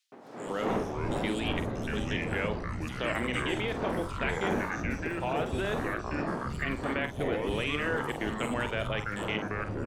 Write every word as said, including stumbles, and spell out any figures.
Rose, Keely, everything go. So I'm going to give you a couple seconds to pause this and come back to it later if you're somewhere that like can't